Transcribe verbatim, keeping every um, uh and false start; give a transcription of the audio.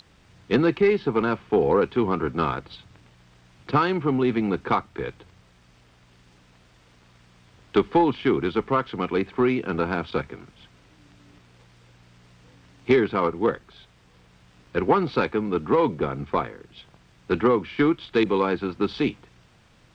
In the case of an F four at two hundred knots, time from leaving the cockpit to full shoot is approximately three and a half seconds. Here's how it works. At one second, the drogue gun fires. The drogue chute stabilizes the seat.